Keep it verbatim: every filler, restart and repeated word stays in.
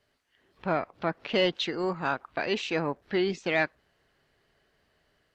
pa pa keću uhak, pa išjohu pīzrak.